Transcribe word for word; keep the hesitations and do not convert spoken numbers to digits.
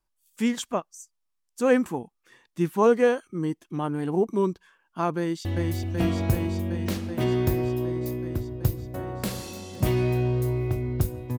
Viel Spaß! Zur Info: Die Folge mit Manuel Rothmund habe ich, ich, ich, ich, ich, ich, ich, ich, ich, ich, ich.